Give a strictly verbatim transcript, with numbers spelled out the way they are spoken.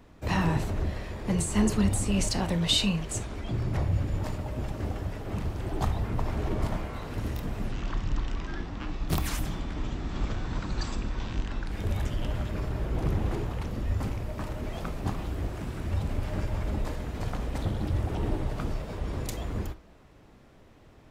path and sends what it sees to other machines.